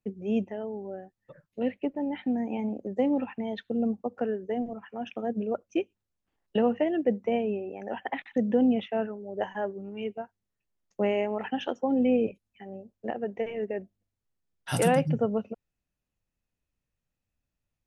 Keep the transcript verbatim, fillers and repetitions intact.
جديدة و- وغير كده ان احنا يعني ازاي ما رحناش، كل ما افكر ازاي ما رحناش لغاية دلوقتي. اللي هو فعلا بتضايق، يعني رحنا اخر الدنيا شرم ودهب ونويبع وما رحناش اسوان ليه؟ يعني لا بتضايق بجد. ايه هتبقى رأيك تظبط لنا؟